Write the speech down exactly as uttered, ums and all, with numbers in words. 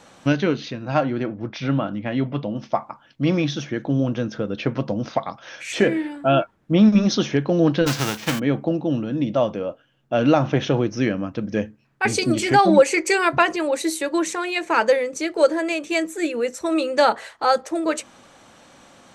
那就显得他有点无知嘛。你看又不懂法，明明是学公共政策的却不懂法，却呃明明是学公共政策的却没有公共伦理道德，呃浪费社会资源嘛，对不对？而且你知道我是正儿八经我是学过商业法的人，结果他那天自以为聪明的呃通过